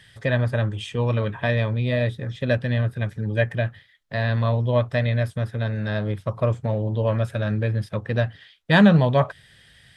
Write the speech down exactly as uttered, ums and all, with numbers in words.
مشكلة مثلا في الشغل والحياة اليومية، ش- شلة تانية مثلا في المذاكرة، آه، موضوع تاني ناس مثلا آه، بيفكروا في موضوع مثلا بيزنس أو كده. يعني الموضوع